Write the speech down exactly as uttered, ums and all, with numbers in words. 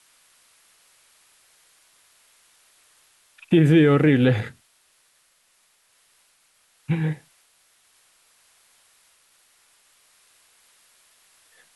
Sí, sí, horrible.